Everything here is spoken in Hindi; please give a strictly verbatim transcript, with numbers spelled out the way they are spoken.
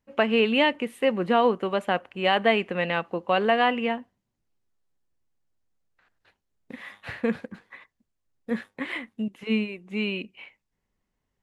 पहेलियां किससे बुझाऊं, तो बस आपकी याद आई तो मैंने आपको कॉल लगा लिया। जी जी।